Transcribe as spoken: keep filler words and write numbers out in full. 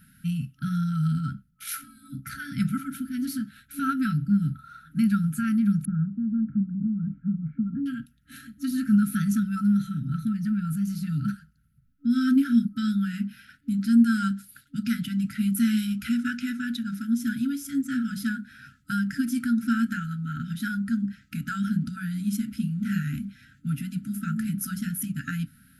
呃初刊，也不是说初刊，就是发表过那种在那种杂志上可能过的小说，但是就是可能反响没有那么好嘛，后面就没有再继续了。哇，你好棒哎！你真的，我感觉你可以再开发开发这个方向，因为现在好像呃科技更发达了嘛，好像更给到很多人一些平台，我觉得你不妨可以做一下自己的 I P。